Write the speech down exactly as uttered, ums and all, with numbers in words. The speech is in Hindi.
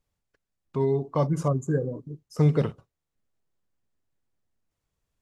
तो काफी साल से है वहाँ पे शंकर।